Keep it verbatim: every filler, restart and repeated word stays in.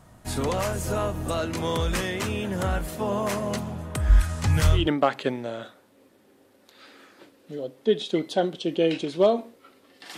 Feed him back in there. We've got a digital temperature gauge as well.